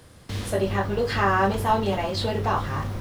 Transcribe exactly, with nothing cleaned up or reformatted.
สวัสดีค่ะคุณลูกค้าไม่ทราบมีอะไรช่วยหรือเปล่าคะ